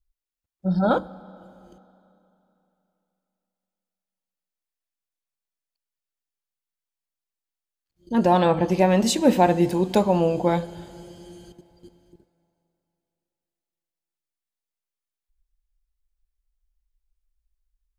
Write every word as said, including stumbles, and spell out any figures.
Ah. Madonna, ma praticamente ci puoi fare di tutto comunque.